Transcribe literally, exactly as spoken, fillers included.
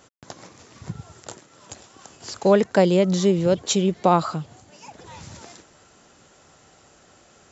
сколько лет живет черепаха